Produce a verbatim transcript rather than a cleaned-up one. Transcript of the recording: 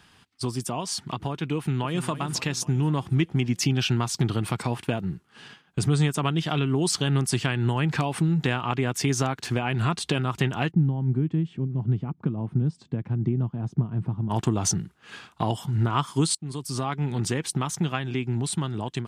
So sieht's aus. Ab heute dürfen neue Verbandskästen nur noch mit medizinischen Masken drin verkauft werden. Es müssen jetzt aber nicht alle losrennen und sich einen neuen kaufen. Der A D A C sagt, wer einen hat, der nach den alten Normen gültig und noch nicht abgelaufen ist, der kann den auch erstmal einfach im Auto lassen. Auch nachrüsten sozusagen und selbst Masken reinlegen muss man laut dem